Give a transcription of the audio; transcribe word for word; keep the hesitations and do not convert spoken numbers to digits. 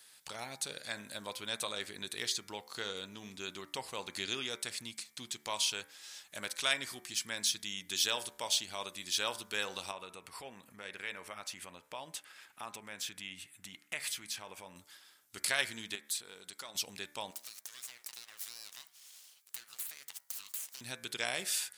praten. En, en wat we net al even in het eerste blok uh, noemden, door toch wel de guerrilla-techniek toe te passen. En met kleine groepjes mensen die dezelfde passie hadden, die dezelfde beelden hadden. Dat begon bij de renovatie van het pand. Een aantal mensen die, die echt zoiets hadden van, we krijgen nu dit, uh, de kans om dit pand in het bedrijf.